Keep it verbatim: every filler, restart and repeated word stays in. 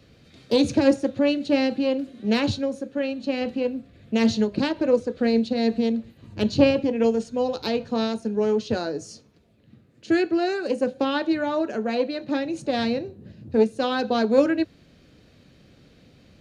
East Coast Supreme Champion, National Supreme Champion, National Capital Supreme Champion, and champion at all the smaller A-class and royal shows. True Blue is a five-year-old Arabian pony stallion who is sired by Wilden